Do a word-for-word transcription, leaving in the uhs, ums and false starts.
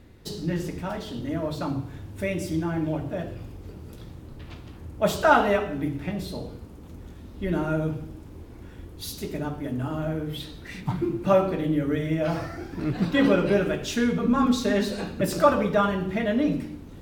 An education now, or some fancy name like that. I started out with a big pencil, you know, stick it up your nose, poke it in your ear, give it a bit of a chew, but Mum says it's got to be done in pen and ink.